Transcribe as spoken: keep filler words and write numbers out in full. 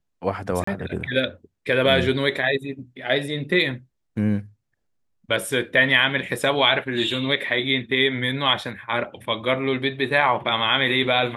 واحدة واحدة تصدق كده. كده كده بقى مم. جون ويك عايز ي- عايز ينتقم. مم. بس التاني عامل حسابه وعارف ان جون ويك هيجي ينتقم منه عشان حرق فجر له البيت بتاعه، فقام عامل ايه بقى